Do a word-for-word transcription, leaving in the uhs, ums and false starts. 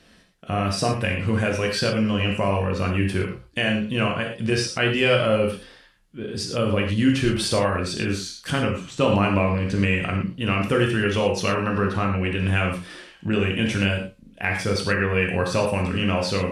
uh, something who has like seven million followers on YouTube. And, you know, I, this idea of, of like YouTube stars is kind of still mind boggling to me. I'm, you know, I'm thirty-three years old. So I remember a time when we didn't have really internet access regularly or cell phones or email. So